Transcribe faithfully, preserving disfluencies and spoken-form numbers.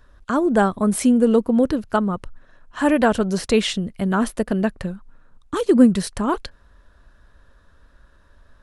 Alda, on seeing the locomotive come up, hurried out of the station and asked the conductor, "Are you going to start?"